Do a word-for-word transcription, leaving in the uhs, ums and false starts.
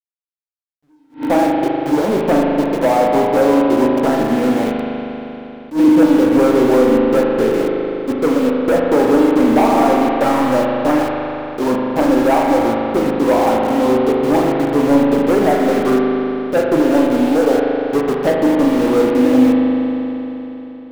The only chance to survive were those who were trying to urinate. In terms of where they were in the stress area. And so when the stress were racing by, we found that plants that were pointed out that we couldn't survive. And those that ones were the ones that did have neighbors, especially the ones in the middle, were protected from the erosion.